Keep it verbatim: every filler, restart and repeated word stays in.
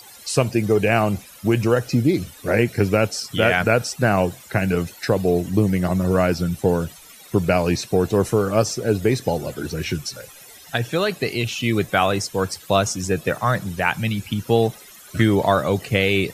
something go down with DirecTV, right? Because that's that yeah. that's now kind of trouble looming on the horizon for for Bally Sports, or for us as baseball lovers, I should say. I feel like the issue with Bally Sports Plus is that there aren't that many people who are okay